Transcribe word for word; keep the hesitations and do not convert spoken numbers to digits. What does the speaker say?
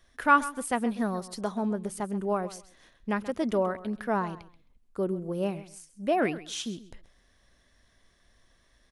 crossed the seven hills to the home of the seven dwarfs, knocked at the door, and cried, "Good wares, very cheap."